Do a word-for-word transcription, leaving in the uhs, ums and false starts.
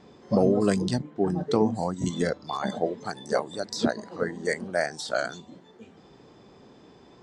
冇另一半都可以約埋好朋友一齊去影靚相